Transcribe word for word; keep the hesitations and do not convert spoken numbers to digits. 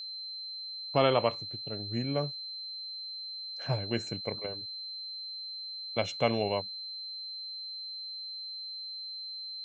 Qual è la parte più tranquilla? Eh, questo è il problema. La città nuova.